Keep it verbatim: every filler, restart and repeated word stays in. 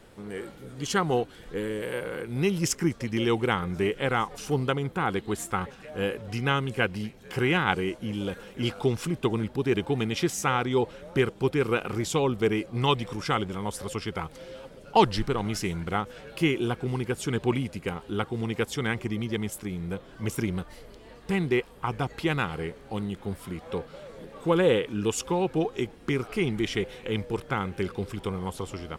Diciamo, eh, negli scritti di Leo Grande era fondamentale questa eh, dinamica di creare il, il conflitto con il potere come necessario per poter risolvere nodi cruciali della nostra società. Oggi però mi sembra che la comunicazione politica, la comunicazione anche dei media mainstream, mainstream tende ad appianare ogni conflitto. Qual è lo scopo e perché invece è importante il conflitto nella nostra società?